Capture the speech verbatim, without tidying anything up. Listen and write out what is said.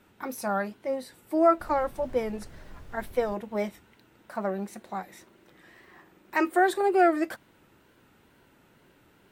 I'm sorry, those four colorful bins are filled with coloring supplies. I'm first going to go over the